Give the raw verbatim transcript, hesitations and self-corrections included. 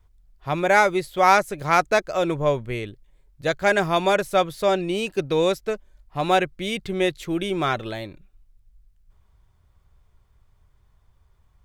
हमरा विश्वासघातक अनुभव भेल जखन हमर सबसँ नीक दोस्त हमर पीठमे छुरी मारलनि।